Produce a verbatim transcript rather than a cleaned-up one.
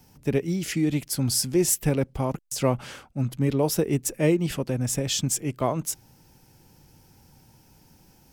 der Einführung zum Swiss Telepark Orchestra und wir hören jetzt eine von diesen Sessions in ganz